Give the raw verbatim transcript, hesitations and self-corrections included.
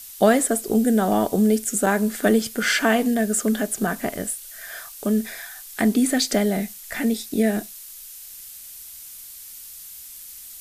äußerst ungenauer, um nicht zu sagen völlig bescheidener Gesundheitsmarker ist. Und an dieser Stelle kann ich ihr